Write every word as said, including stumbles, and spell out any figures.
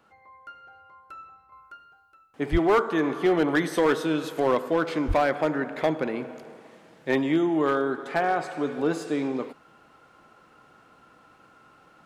If you worked in human resources for a Fortune five hundred company, and you were tasked with listing the